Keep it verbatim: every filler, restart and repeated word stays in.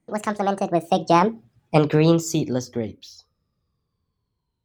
It was complemented with fig jam and green seedless grapes.